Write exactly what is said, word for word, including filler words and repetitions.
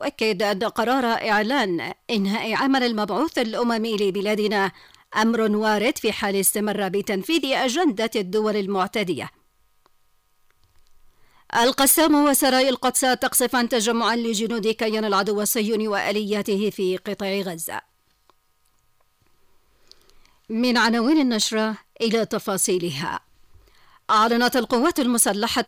أكد أن قرار إعلان إنهاء عمل المبعوث الأممي لبلادنا أمر وارد في حال استمر بتنفيذ أجندة الدول المعتدية. القسام وسرايا القدس تقصفان تجمعا لجنود كيان العدو الصهيوني وآلياته في قطاع غزة. من عناوين النشرة إلى تفاصيلها. أعلنت القوات المسلحة